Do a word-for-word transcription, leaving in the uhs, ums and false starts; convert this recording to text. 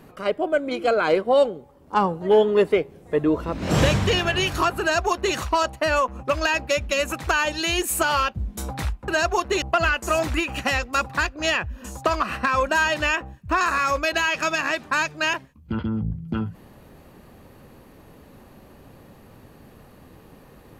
ขายเพราะมันมีกันหลายห้องอ้าวงงเลยสิไปดูครับเด็กที่วันนี้ขอเสนอบูติกโฮเทลโรงแรมเก๋ๆสไตล์รีสอร์ทเสนอบูติกประหลาดตรงที่แขกมาพักเนี่ยต้องเห่าได้นะถ้าเห่าไม่ได้เขาไม่ให้พักนะ